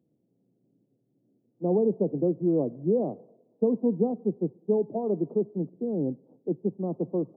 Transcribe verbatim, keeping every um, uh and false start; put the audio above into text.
Now, wait a second. Those of you who are like, yeah, social justice is still part of the Christian experience. It's just not the first